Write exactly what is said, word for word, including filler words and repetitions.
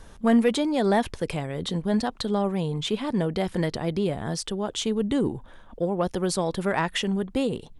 When Virginia left the carriage and went up to Laureen, she had no definite idea as to what she would do, or what the result of her action would be.